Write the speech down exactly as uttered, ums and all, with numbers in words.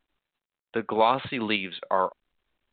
The glossy leaves are